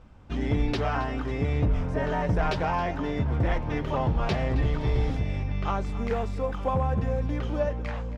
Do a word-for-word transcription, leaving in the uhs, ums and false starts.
Grinding, Celestial guide me, protect me from my enemies. As we hustle for our daily bread,